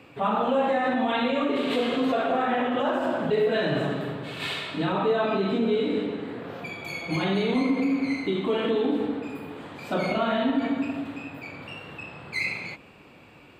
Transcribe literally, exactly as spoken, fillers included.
Formula क्या है, minute equal to subtract plus difference. यहाँ पे आप लिखेंगे माइन्यूट इक्वल टू सब्ट्रैक्ट